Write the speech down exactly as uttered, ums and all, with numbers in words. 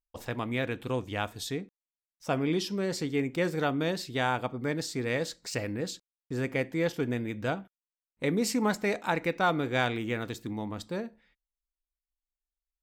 θέμα μια ρετρό διάθεση. Θα μιλήσουμε σε γενικές γραμμές για αγαπημένες σειρές ξένες της δεκαετίας του ενενήντα. Εμείς είμαστε αρκετά μεγάλοι για να τις θυμόμαστε.